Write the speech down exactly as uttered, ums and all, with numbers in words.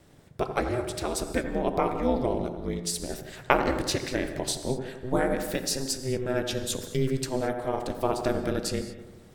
But are you able to tell us a bit more about your role at Reed Smith, and in particular, if possible, where it fits into the emerging sort of eVTOL aircraft, advanced air mobility?